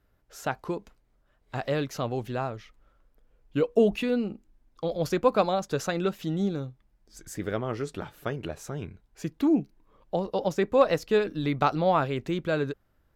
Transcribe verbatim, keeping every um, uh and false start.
sa coupe à elle qui s'en va au village. Il n'y a aucune... On, on sait pas comment cette scène-là finit, là. C'est, c'est vraiment juste la fin de la scène. C'est tout. On, on, on sait pas, est-ce que les battements ont arrêté, puis là,